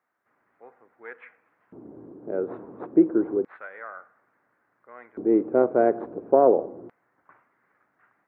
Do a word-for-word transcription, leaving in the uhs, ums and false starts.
both of which, as speakers would say, are going to be tough acts to follow.